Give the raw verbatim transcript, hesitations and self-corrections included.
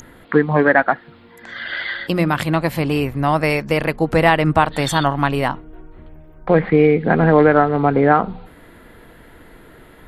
pudimos volver a casa. Y me imagino que feliz, ¿no?, de, de recuperar en parte esa normalidad. Pues sí, ganas de volver a la normalidad.